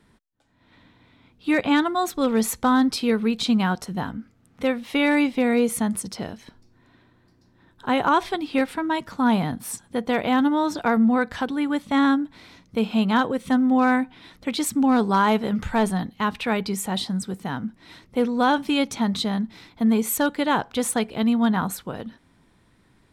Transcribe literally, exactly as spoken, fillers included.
Your animals will respond to your reaching out to them. They're very, very sensitive. I often hear from my clients that their animals are more cuddly with them, they hang out with them more, they're just more alive and present after I do sessions with them. They love the attention and they soak it up just like anyone else would.